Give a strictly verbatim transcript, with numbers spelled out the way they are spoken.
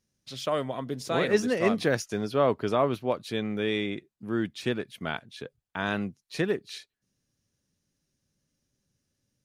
Just showing what I've been saying. Well, isn't it time. interesting as well? Because I was watching the Ruud Cilic match, and Cilic